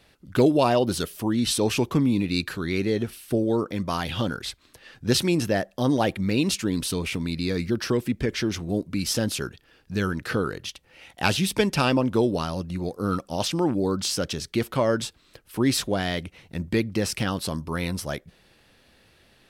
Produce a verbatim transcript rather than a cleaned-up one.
Go Wild is a free social community created for and by hunters. This means that, unlike mainstream social media, your trophy pictures won't be censored. They're encouraged. As you spend time on Go Wild, you will earn awesome rewards such as gift cards, free swag, and big discounts on brands like